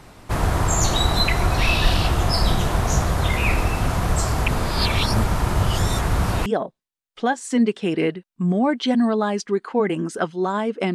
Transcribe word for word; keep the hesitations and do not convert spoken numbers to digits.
Plus syndicated, more generalized recordings of live and